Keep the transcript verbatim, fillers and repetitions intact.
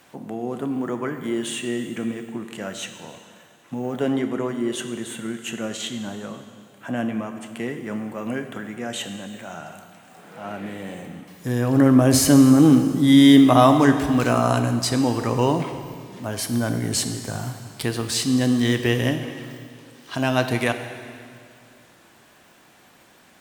모든 무릎을 예수의 이름에 꿇게 하시고 모든 입으로 예수 그리스도를 주라 시인하여 하나님 아버지께 영광을 돌리게 하셨느니라. 아멘. 예, 오늘 말씀은 이 마음을 품으라 하는 제목으로 말씀 나누겠습니다. 계속 신년 예배 하나가 되게